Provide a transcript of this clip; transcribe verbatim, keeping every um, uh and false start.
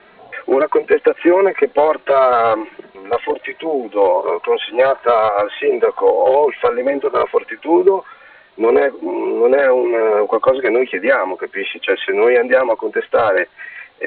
Una contestazione che porta la Fortitudo consegnata al sindaco o il fallimento della Fortitudo non è, non è un, qualcosa che noi chiediamo, capisci? Cioè, se noi andiamo a contestare